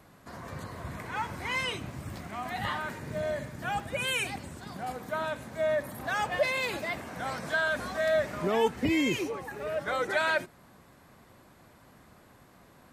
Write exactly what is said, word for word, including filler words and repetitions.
No peace. No justice. No justice.